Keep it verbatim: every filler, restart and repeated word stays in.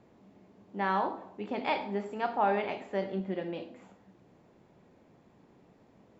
now we can add the Singaporean accent into the mix